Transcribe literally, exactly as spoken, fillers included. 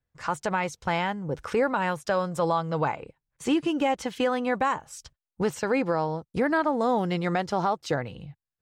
Customized plan with clear milestones along the way, so you can get to feeling your best. With Cerebral, you're not alone in your mental health journey.